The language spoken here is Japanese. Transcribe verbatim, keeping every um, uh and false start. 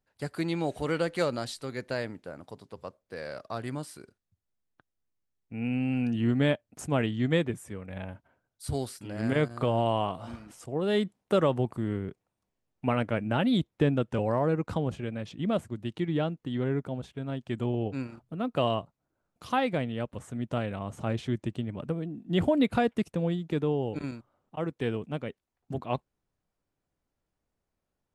逆にもうこれだけは成し遂げたいみたいなこととかってあります？うーん、夢。つまり夢ですよね。そうっす夢ね。か。うん。それで言ったら僕、まあなんか何言ってんだって笑われるかもしれないし、今すぐできるやんって言われるかもしれないけど、うん。なんか海外にやっぱ住みたいな、最終的には。でも日本に帰ってきてもいいけど、うん。ある程度、なんか僕、あ